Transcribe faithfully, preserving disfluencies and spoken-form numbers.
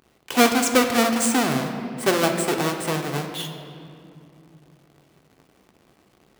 Can't I spare time to see you? Said Alexei Alexandrovich.